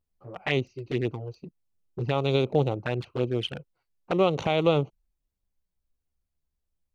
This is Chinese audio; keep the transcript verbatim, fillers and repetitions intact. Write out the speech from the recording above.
呃爱惜这些东西。你像那个共享单车就是，它乱开乱